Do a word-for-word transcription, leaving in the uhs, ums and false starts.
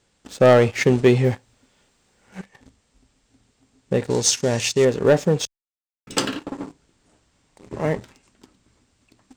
Sorry, shouldn't be here. Make a little scratch there as a reference. Alright.